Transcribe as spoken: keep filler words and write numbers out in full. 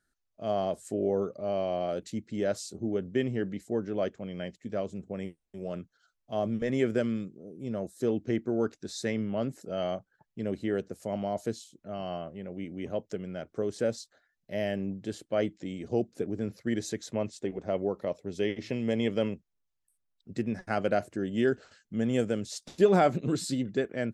uh, for uh, T P S who had been here before July twenty-ninth, two thousand twenty-one. Uh, many of them, you know, filled paperwork the same month, uh, you know, here at the F U M office. Uh, you know, we, we helped them in that process. And despite the hope that within three to six months they would have work authorization, many of them didn't have it after a year. Many of them still haven't received it. And